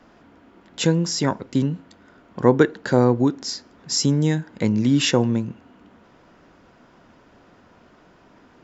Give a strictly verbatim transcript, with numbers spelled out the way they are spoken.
Chng Seok Tin Robet Carr Woods Senior and Lee Shao Meng